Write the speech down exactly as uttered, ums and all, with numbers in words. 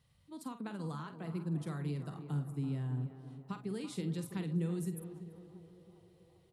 People talk about it a lot, but I think the majority of the of the uh, population just kind of knows it's